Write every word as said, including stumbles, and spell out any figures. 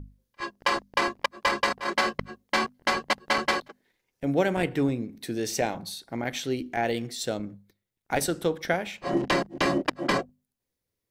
And what am I doing to the sounds? I'm actually adding some isotope trash.